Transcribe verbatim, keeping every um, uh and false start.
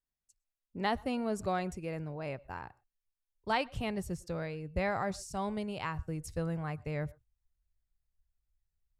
Nothing was going to get in the way of that. Like Candace's story, there are so many athletes feeling like they're